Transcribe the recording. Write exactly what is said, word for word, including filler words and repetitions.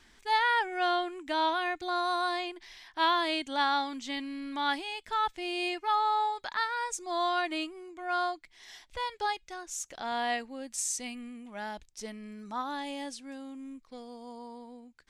their own garb line. I'd lounge in my coffee robe as morning broke, then by dusk I would sing, wrapped in my Ezroon cloak.